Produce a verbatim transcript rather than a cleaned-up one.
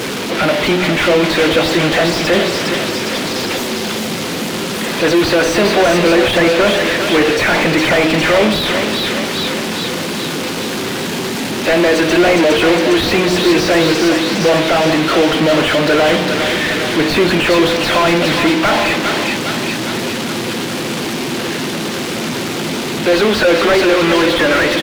kind of peak control to adjust the intensity. There's also a simple envelope shaper with attack and decay controls. Then there's a delay module, which seems to be the same as the one found in Korg's Monotron delay, with two controls for time and feedback. There's also a great little noise generator